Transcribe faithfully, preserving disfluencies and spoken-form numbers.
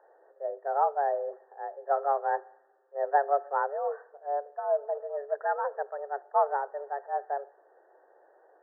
kolorowej i drogowe we Wrocławiu. To będzie niezwykle ważne, ponieważ poza tym zakresem